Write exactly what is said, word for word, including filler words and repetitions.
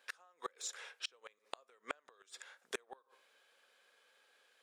Congress, showing other members there were